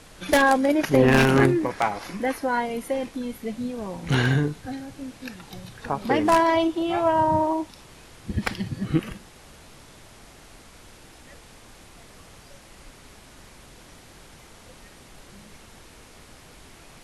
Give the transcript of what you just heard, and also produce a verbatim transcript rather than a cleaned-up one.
There are many things. Yeah. That's why I said he's the hero. Bye bye, hero.